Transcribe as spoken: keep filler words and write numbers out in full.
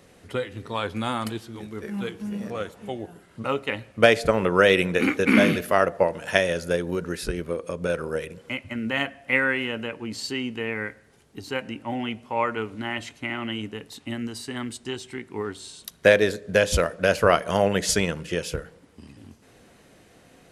Protection class nine, this is gonna be protection class four. Okay. Based on the rating that the Bailey Fire Department has, they would receive a, a better rating. And, and that area that we see there, is that the only part of Nash County that's in the Sims district, or is that is that's right? That's right. Only Sims, yes, sir.